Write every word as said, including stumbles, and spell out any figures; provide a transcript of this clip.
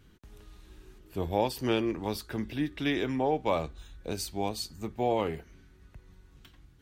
The horseman was completely immobile, as was the boy.